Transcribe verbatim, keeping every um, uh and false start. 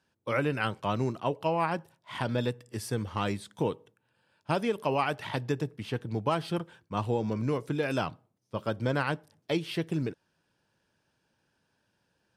أعلن عن قانون أو قواعد حملت اسم هايز كود. هذه القواعد حددت بشكل مباشر ما هو ممنوع في الإعلام، فقد منعت أي شكل من